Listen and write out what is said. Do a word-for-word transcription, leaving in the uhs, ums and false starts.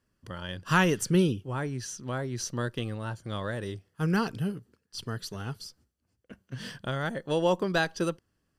Brian. Hi, it's me. Why are you Why are you smirking and laughing already? I'm not. No, smirks, laughs. All right. Well, welcome back to the